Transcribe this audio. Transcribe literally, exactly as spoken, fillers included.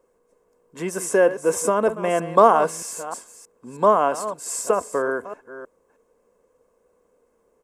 Jesus said, the Son of Man must, must suffer